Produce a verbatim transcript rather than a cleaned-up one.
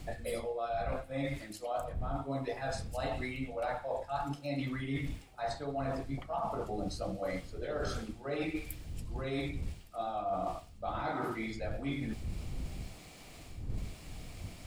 that pay a whole lot, I don't think. And so if I'm going to have some light reading, or what I call cotton candy reading, I still want it to be profitable in some way. So there are some great, great uh, biographies that we can